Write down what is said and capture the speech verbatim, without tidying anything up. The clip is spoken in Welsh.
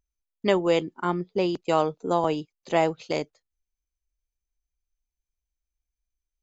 Nywyn amhleidiol ddoe drewllyd.